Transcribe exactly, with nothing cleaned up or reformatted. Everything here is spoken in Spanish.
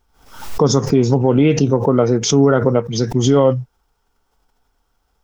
con su activismo político, con la censura, con la persecución.